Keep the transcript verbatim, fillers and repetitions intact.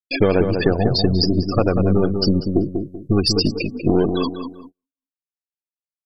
Faire la différence et nécessitera la monoactivité, touristique ou autre.